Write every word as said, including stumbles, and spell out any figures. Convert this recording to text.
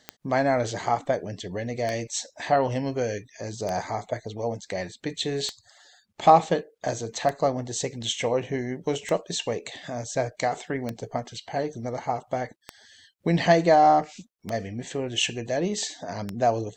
Maynard as a halfback went to Renegades. Harold Himmelberg as a halfback as well went to Gators Pitchers. Parfitt as a tackler went to Second Destroyed, who was dropped this week. Uh, South Guthrie went to Punters Paddock, another halfback. Win Hagar, maybe midfielder to Sugar Daddies. Um, that was